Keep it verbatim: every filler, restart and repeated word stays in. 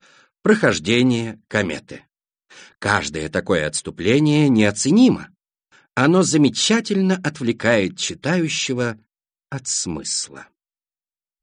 Прохождение кометы. Каждое такое отступление неоценимо. Оно замечательно отвлекает читающего от смысла.